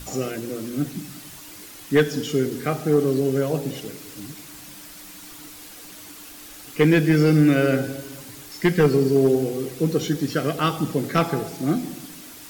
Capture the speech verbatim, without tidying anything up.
sein dann. Ne? Jetzt einen schönen Kaffee oder so wäre auch nicht schlecht. Ne? Kennt ihr diesen, äh, es gibt ja so, so unterschiedliche Arten von Kaffees. Ne?